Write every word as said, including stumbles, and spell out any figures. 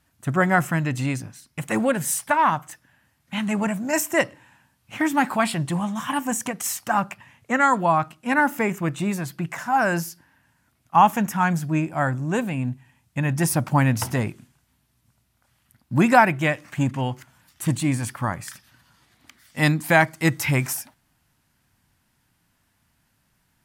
to bring our friend to Jesus. If they would have stopped, man, they would have missed it. Here's my question. Do a lot of us get stuck in our walk, in our faith with Jesus because oftentimes we are living in a disappointed state? We got to get people to Jesus Christ. In fact, it takes